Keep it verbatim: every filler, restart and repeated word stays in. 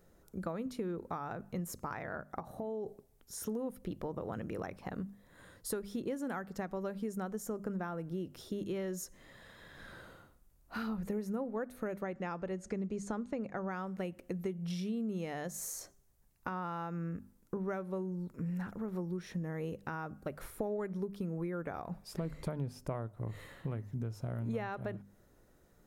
going to uh, inspire a whole slew of people that want to be like him. So he is an archetype, although he's not the Silicon Valley geek. He is, oh, there is no word for it right now, but it's going to be something around like the genius, um, revol- not revolutionary, uh, like forward-looking weirdo. It's like Tony Stark of like the Siren. Yeah, but